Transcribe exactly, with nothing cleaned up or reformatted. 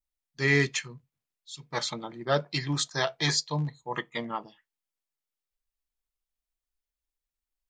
De hecho, su personalidad ilustra esto mejor que nada.